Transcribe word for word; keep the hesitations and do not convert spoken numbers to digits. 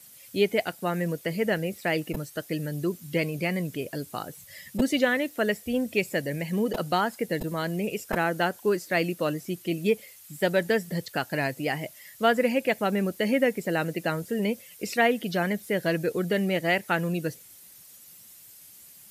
ये थे अक़वाम मुत्तहिदा में इसराइल के मुस्तकिल मंदूब डैनी डैनन के अल्फाज। दूसरी जानिब फ़लस्तीन के सदर महमूद अब्बास के तर्जुमान ने इस करारदाद को इसराइली पॉलिसी के लिए ज़बरदस्त धचका करार दिया है। वाज़ेह है कि अक़वाम मुत्तहिदा की सलामती काउंसिल ने इसराइल की जानिब से ग़र्ब उर्दन में गैर कानूनी बस